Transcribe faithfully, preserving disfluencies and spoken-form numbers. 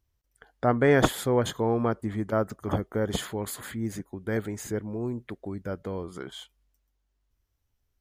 Também as pessoas com uma atividade que requer esforço físico devem ser muito cuidadosas.